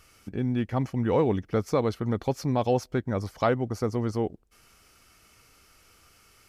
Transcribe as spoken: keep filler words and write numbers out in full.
in die Kampf um die Euroleague-Plätze, aber ich würde mir trotzdem mal rauspicken. Also Freiburg ist ja sowieso